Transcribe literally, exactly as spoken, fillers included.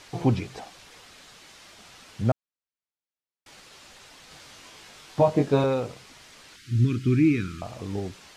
fugit. Poate că mărturia lui